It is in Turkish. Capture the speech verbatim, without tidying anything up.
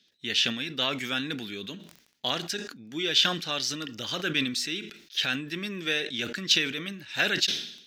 Yaşamayı daha güvenli buluyordum. Artık bu yaşam tarzını daha da benimseyip kendimin ve yakın çevremin her açıdan